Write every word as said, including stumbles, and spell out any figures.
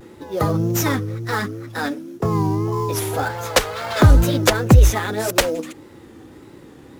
Your time is fucked. Humpty Dumpty's on a roll.